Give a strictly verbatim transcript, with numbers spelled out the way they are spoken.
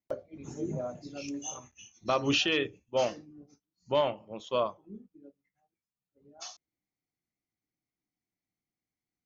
Babouché, bon, bon, bonsoir.